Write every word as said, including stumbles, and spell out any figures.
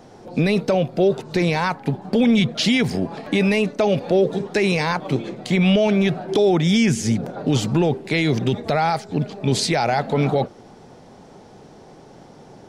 Nem tampouco tem ato punitivo e nem tampouco tem ato que monitorize os bloqueios do tráfico no Ceará como em qualquer